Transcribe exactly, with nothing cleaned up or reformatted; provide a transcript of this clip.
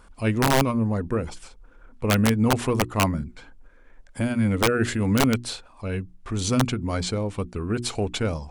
I groaned under my breath, but I made no further comment, and in a very few minutes I presented myself at the Ritz Hotel.